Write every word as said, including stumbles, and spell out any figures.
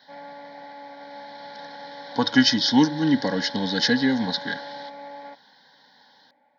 Подключить службу непорочного зачатия в Москве.